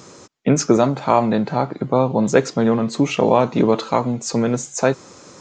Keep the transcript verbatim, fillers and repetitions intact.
Insgesamt haben den Tag über rund sechs Millionen Zuschauer die Übertragung zumindest zeitweise